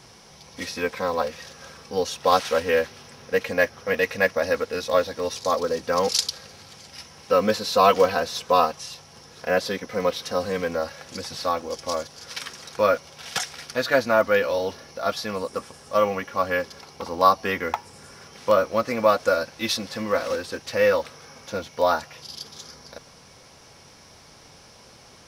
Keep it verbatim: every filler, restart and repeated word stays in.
you see the kind of like little spots right here. They connect, I mean they connect right here, but there's always like a little spot where they don't. The Mississauga has spots, and that's how you can pretty much tell him and the Mississauga apart. But this guy's not very old. I've seen the other one we caught here was a lot bigger. But one thing about the Eastern Timber Rattler is their tail turns black.